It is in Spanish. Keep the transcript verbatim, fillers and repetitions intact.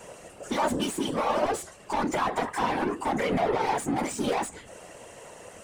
Los visigodos contraatacaron con renovadas energías.